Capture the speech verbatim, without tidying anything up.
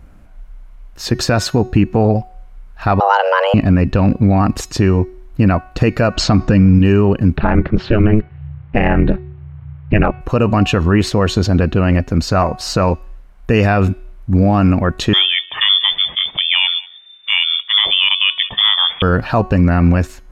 successful people have a lot of money and they don't want to, you know, take up something new and time consuming and, you know, put a bunch of resources into doing it themselves. So they have one or two for helping them with